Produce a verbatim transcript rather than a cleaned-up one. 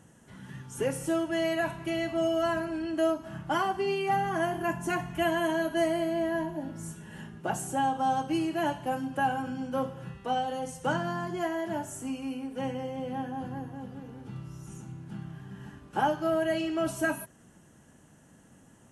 Se souberas que voando había rachas cadeas, pasaba vida cantando para espallar as ideas. Agora imos a